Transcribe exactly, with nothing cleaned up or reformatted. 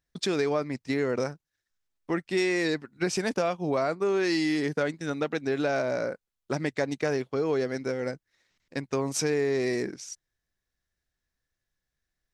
mucho, debo admitir, ¿verdad? Porque recién estaba jugando y estaba intentando aprender la- las mecánicas del juego, obviamente, ¿verdad? Entonces,